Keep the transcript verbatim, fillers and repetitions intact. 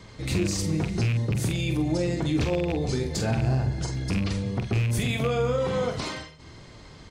Kiss me, fever when you hold me tight. Fever.